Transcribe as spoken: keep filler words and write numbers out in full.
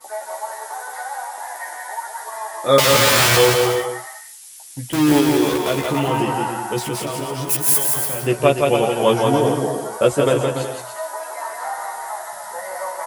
Euh, plutôt avec commandé. Parce que ça des pâtes pendant trois jours, là ça va être